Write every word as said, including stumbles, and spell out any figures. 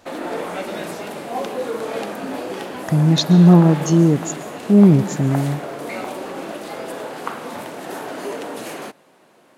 Конечно, молодец, умница моя.